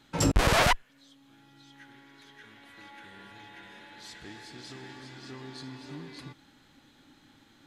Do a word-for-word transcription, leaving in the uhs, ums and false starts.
Space is always, always, always